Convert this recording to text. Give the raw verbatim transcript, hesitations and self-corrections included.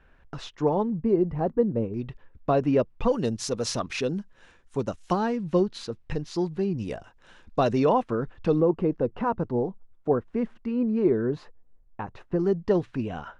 A strong bid had been made by the opponents of assumption for the five votes of Pennsylvania, by the offer to locate the capital for fifteen years at Philadelphia.